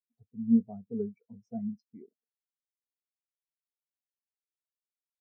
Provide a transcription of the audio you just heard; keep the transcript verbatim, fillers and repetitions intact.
of the nearby village of Zanesfield.